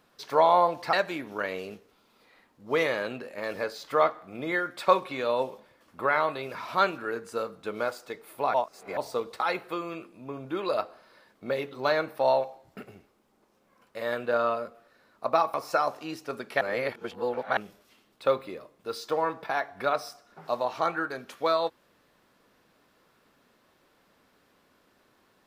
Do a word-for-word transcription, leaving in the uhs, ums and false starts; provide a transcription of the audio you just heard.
strong, heavy rain, wind, and has struck near Tokyo, grounding hundreds of domestic flights. Also, Typhoon Mundula made landfall and uh, about southeast of the capital, Tokyo. The storm packed gusts of one hundred twelve